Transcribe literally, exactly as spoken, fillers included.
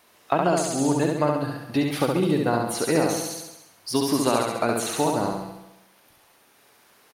Anderswo nennt man den Familiennamen zuerst, sozusagen als Vornamen.